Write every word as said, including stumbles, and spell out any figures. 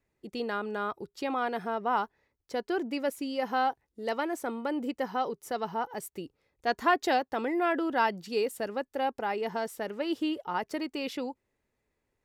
इति नाम्ना उच्यमानः वा चतुर्दिवसीयः लवनसम्बन्धितः उत्सवः अस्ति, तथा च तमिळुनाडु राज्ये सर्वत्र प्रायः सर्वैः आचरितेषु